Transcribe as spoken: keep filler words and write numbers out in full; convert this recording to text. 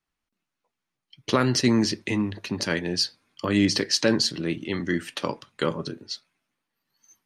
Plantings in containers are used extensively in rooftop gardens.